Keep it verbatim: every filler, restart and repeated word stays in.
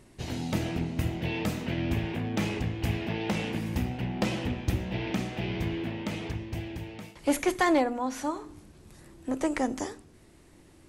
Es que es tan hermoso, ¿no te encanta?